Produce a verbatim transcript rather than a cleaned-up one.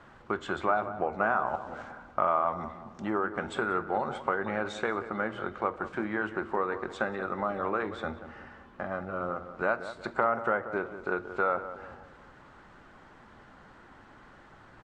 which is laughable now. Um, you were considered a bonus player, and you had to stay with the Major League club for two years before they could send you to the minor leagues, and and uh, that's the contract that that. Uh,